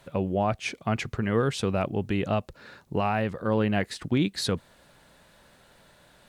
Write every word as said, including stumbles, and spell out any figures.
a watch entrepreneur. So that will be up live early next week. So